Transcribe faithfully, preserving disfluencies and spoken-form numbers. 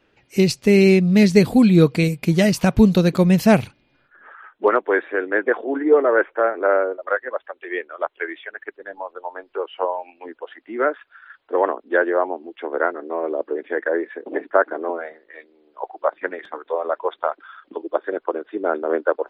este mes de julio que, que ya está a punto de comenzar? Bueno, pues el mes de julio la verdad, está, la, la verdad que bastante bien, ¿no? Las previsiones que tenemos de momento son muy positivas, pero bueno, ya llevamos muchos veranos, ¿no? La provincia de Cádiz destaca, ¿no? En, en ocupaciones y sobre todo en la costa, ocupaciones por encima del noventa por